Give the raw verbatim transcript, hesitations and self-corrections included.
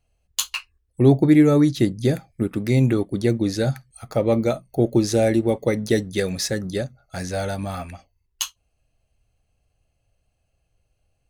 Olwokubiri lwa wiiki ejja lwe tugenda okujaguza akabaga k'okuzaalibwa kwa jjajja omusajja azaala maama.